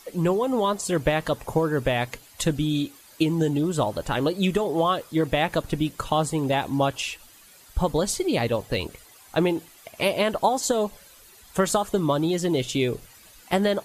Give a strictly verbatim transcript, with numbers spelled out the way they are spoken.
no one wants their backup quarterback to be in the news all the time. Like, you don't want your backup to be causing that much publicity, I don't think. I mean, and also, first off, the money is an issue. And then